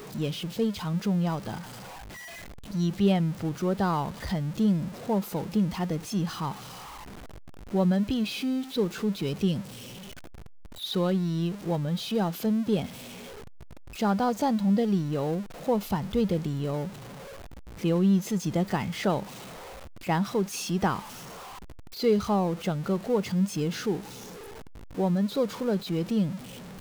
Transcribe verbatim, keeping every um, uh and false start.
也是非常重要的，以便捕捉到肯定或否定它的记号。我们必须做出决定，所以我们需要分辨，找到赞同的理由或反对的理由，留意自己的感受，然后祈祷。最后整个过程结束，我们做出了决定，